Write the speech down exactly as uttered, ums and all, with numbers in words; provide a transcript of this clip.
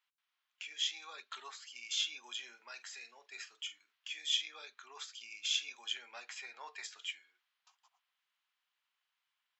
キューシーワイ クロスキー シーごじゅう マイク性能テスト中。 キューシーワイ クロスキー シーごじゅう マイク性能テスト中。